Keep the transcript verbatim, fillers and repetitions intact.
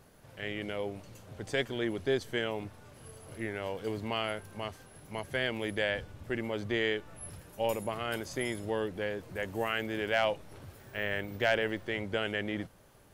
And, you know, particularly with this film, you know, it was my, my, my family that pretty much did all the behind the scenes work that, that grinded it out and got everything done that needed.